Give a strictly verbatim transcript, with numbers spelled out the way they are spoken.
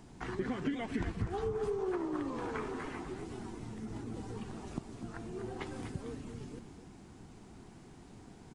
They can't do nothing.